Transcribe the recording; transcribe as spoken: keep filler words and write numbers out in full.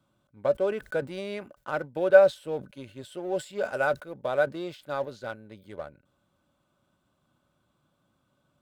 بطور قدیم اربودا صوبکہِ حصہٕ اوس یہِ علاقہٕ بالادیش نٲوِٕ زاننہٕ یِوان۔